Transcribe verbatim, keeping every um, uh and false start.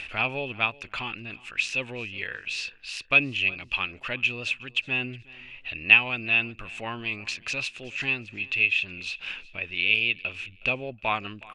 traveled about the continent for several years, sponging upon credulous rich men, and now and then performing successful transmutations by the aid of double-bottomed